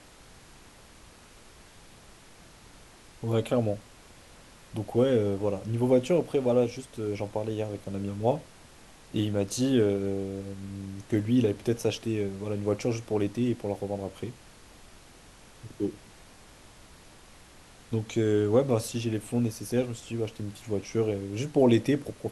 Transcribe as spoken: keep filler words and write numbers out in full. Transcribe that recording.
Ouais, clairement. Donc ouais, euh, voilà. Niveau voiture, après, voilà, juste, euh, j'en parlais hier avec un ami à moi. Et il m'a dit euh, que lui, il allait peut-être s'acheter euh, voilà, une voiture juste pour l'été et pour la revendre après. Ok. Donc euh, ouais, bah si j'ai les fonds nécessaires, je me suis dit, bah, acheter une petite voiture euh, juste pour l'été, pour profiter.